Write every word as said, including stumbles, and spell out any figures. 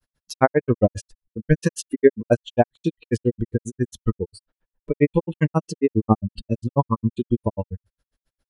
tired to rest. The princess feared lest Jack should kiss her because of his prickles, but he told her not to be alarmed, as no harm should befall her.